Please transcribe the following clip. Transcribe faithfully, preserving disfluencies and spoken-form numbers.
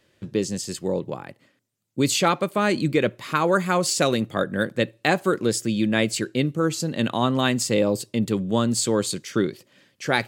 businesses worldwide. With Shopify, you get a powerhouse selling partner that effortlessly unites your in-person and online sales into one source of truth. Track